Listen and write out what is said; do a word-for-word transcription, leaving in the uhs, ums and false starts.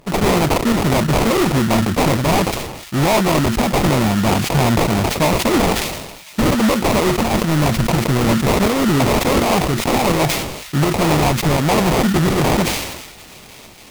If you want exclusive episodes, you'd like to check it out, log on to patreon dot com slash talkers. Here are the books that we talked in that particular episode. We start off with Tyler looking at uh, Marvel Superhero six